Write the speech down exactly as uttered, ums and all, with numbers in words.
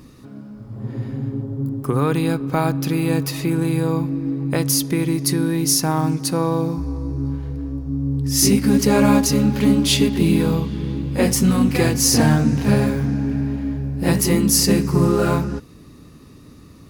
Gloria Patri et Filio et Spiritui Sancto, sic ut erat in principio et nunc et semper et in saecula